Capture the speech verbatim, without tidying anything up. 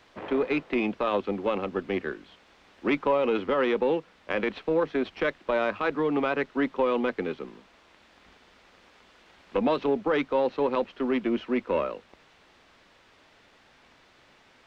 to eighteen thousand one hundred meters. Recoil is variable, and its force is checked by a hydropneumatic recoil mechanism. The muzzle brake also helps to reduce recoil.